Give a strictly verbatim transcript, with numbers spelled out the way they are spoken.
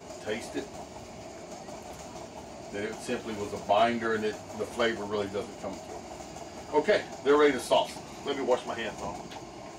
taste it, that it simply was a binder and it, the flavor really doesn't come through. Okay, they're ready to sauce. Let me wash my hands off.